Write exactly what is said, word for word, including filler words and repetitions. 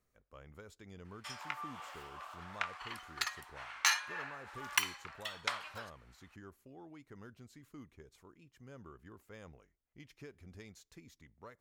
by investing in emergency food storage from My Patriot Supply. Go to my patriot supply dot com and secure four-week emergency food kits for each member of your family. Each kit contains tasty breakfast